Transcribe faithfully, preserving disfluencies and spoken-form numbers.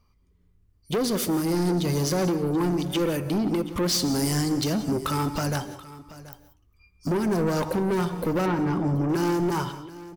Joseph Mayanja yazaalibwa omwami Gerard ne Prosy Mayanja mu Kampala. Mwana wa kuna ku baana omunaana.